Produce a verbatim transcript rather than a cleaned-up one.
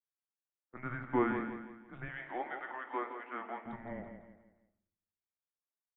And that is by leaving only the grid lines which I want to move.